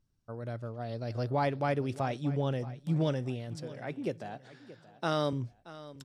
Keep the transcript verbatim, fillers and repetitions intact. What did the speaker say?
or whatever, right? Like, like why, why do we fight? You wanted, you wanted the answer there. I can get that. Um,